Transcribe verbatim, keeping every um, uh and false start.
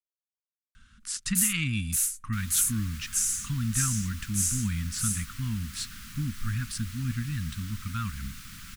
"Today!" cried Scrooge, calling downward to a boy in Sunday clothes, who perhaps had loitered in to look about him.